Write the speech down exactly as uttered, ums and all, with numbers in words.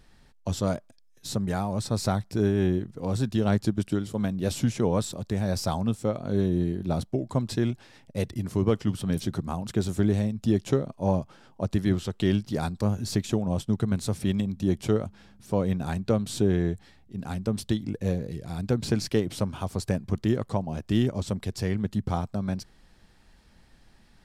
Og så, som jeg også har sagt, øh, også direkte til bestyrelsesformanden, jeg synes jo også, og det har jeg savnet før øh, Lars Bo kom til, at en fodboldklub som F C København skal selvfølgelig have en direktør, og, og det vil jo så gælde de andre sektioner også. Nu kan man så finde en direktør for en ejendoms... Øh, en ejendomsdel af et ejendomsselskab, som har forstand på det og kommer af det, og som kan tale med de partnere, man